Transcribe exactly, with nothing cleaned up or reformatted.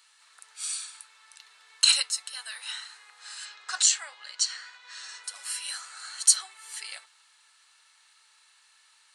Get it together. Control it. Don't feel. Don't feel.